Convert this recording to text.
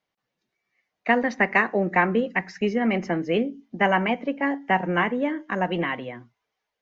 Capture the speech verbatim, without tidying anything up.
Cal destacar un canvi exquisidament senzill de la mètrica ternària a la binària.